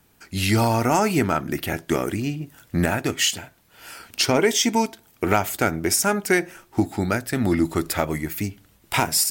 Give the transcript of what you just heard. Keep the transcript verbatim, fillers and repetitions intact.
یارای مملکت داری نداشتن. چاره چی بود؟ رفتن به سمت حکومت ملوک الطوایفی. پس